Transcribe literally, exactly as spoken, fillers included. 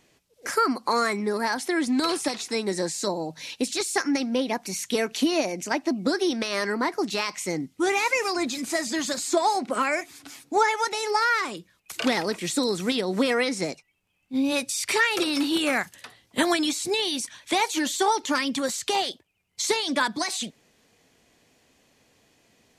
Come on, Milhouse. There is no such thing as a soul. It's just something they made up to scare kids, like the Boogeyman or Michael Jackson. But every religion says there's a soul, Bart. Why would they lie? Well, if your soul is real, where is it? It's kind of in here. And when you sneeze, that's your soul trying to escape, saying God bless you.